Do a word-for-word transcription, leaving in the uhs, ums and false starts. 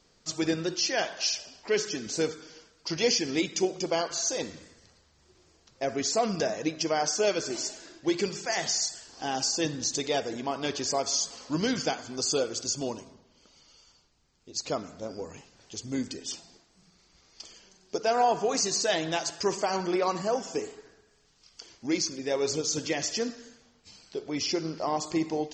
within the church. Christians have traditionally talked about sin. Every Sunday at each of our services, we confess our sins together. You might notice I've removed that from the service this morning. It's coming, don't worry. Just moved it. But there are voices saying that's profoundly unhealthy. Recently there was a suggestion that we shouldn't ask people